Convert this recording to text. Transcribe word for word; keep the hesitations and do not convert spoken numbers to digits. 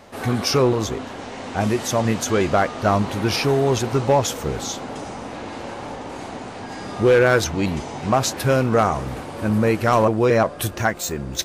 controls it, and it's on its way back down to the shores of the Bosphorus. Whereas we must turn round and make our way up to Taksim's